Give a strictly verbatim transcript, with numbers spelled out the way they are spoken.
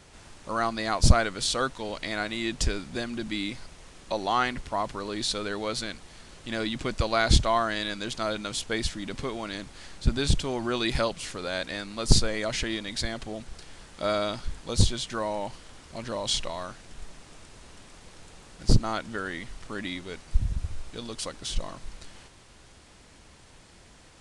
around the outside of a circle, and I needed to them to be aligned properly, so there wasn't, you know, you put the last star in and there's not enough space for you to put one in. So this tool really helps for that. And let's say, I'll show you an example. Uh, let's just draw, I'll draw a star. It's not very pretty, but it looks like a star.